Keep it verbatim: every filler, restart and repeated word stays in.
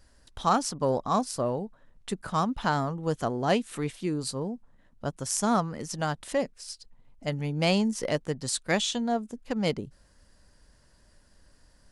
It's possible also to compound with a life refusal, but the sum is not fixed and remains at the discretion of the committee.